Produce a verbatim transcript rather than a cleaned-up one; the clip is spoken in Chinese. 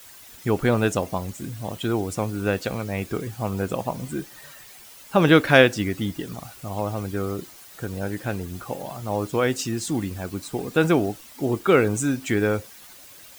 有朋友在找房子哦，就是我上次在讲的那一对，他们在找房子，他们就开了几个地点嘛，然后他们就可能要去看林口啊，然后我说，哎、欸，其实树林还不错，但是我我个人是觉得